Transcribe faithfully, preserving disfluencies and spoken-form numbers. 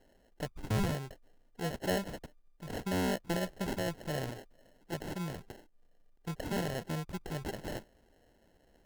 the cement, the cement, the cement, the cement, the cement, the cement,